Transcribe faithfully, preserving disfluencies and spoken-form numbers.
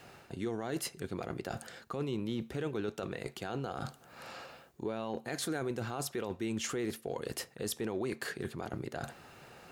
You're right. 이렇게 말합니다. 건이 네 폐렴 걸렸다며. 걔안나? Well, actually I'm in the hospital being treated for it. It's been a week. 이렇게 말합니다.